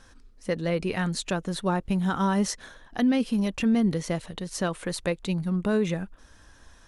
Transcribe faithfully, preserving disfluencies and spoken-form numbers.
said Lady Anstruthers, wiping her eyes, and making a tremendous effort at self-respecting composure.